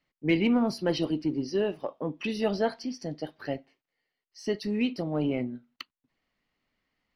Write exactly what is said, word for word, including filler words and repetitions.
Mais l'immense majorité des œuvres ont plusieurs artistes interprètes, sept ou huit en moyenne.